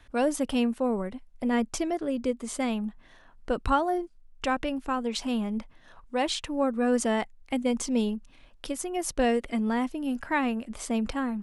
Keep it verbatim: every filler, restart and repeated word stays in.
Rosa came forward, and I timidly did the same, but Paula, dropping father's hand, rushed toward Rosa and then to me, kissing us both and laughing and crying at the same time.